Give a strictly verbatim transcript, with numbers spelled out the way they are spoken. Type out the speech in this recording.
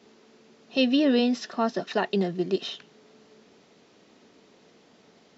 heavy rains caused a flood in the village